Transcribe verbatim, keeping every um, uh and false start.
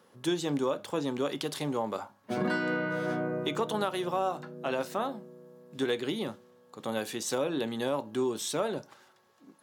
deuxième doigt, troisième doigt et quatrième doigt en bas. Et quand on arrivera à la fin de la grille, quand on a fait Sol, La mineur, Do, Sol,